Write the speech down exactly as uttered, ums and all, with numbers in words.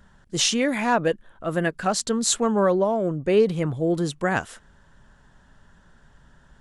The sheer habit of an accustomed swimmer alone bade him hold his breath.